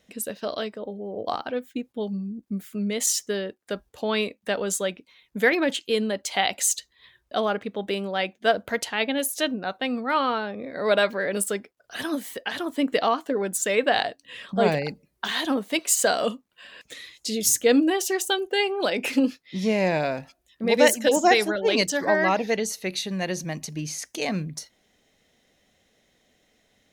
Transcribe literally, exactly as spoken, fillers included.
because I felt like a lot of people m- missed the the point that was like very much in the text. A lot of people being like, the protagonist did nothing wrong or whatever, and it's like, I don't th- I don't think the author would say that. Like, right. I don't think so. Did you skim this or something? Like, yeah. Maybe well, that, it's because well, they relate the to her. A lot of it is fiction that is meant to be skimmed.